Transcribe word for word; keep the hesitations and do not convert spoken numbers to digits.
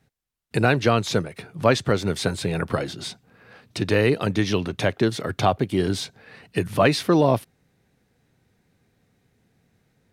And I'm John Simic, Vice President of Sensei Enterprises. Today on Digital Detectives, our topic is Advice for Law